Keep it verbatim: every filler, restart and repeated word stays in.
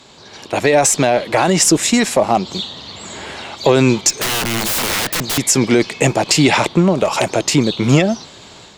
Da wäre erstmal gar nicht so viel vorhanden. Und ähm, die zum Glück Empathie hatten und auch Empathie mit mir,